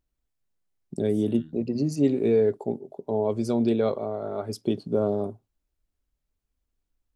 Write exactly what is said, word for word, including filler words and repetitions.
Aí ele Hum. ele dizia, ele, eh, com com a visão dele a a respeito da